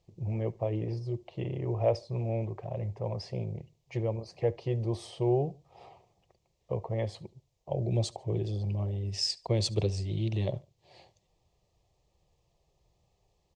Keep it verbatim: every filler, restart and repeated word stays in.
no meu país do que o resto do mundo, cara. Então, assim, digamos que aqui do sul eu conheço algumas coisas, mas conheço Brasília.